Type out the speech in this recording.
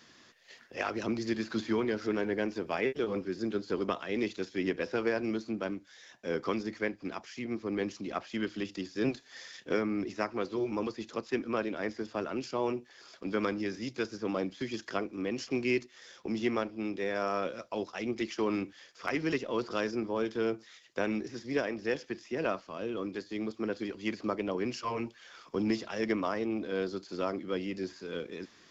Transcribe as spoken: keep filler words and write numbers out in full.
Ja, wir haben diese Diskussion ja schon eine ganze Weile und wir sind uns darüber einig, dass wir hier besser werden müssen beim äh, konsequenten Abschieben von Menschen, die abschiebepflichtig sind. Ähm, ich sage mal so, man muss sich trotzdem immer den Einzelfall anschauen. Und wenn man hier sieht, dass es um einen psychisch kranken Menschen geht, um jemanden, der auch eigentlich schon freiwillig ausreisen wollte, dann ist es wieder ein sehr spezieller Fall und deswegen muss man natürlich auch jedes Mal genau hinschauen und nicht allgemein äh, sozusagen über jedes äh,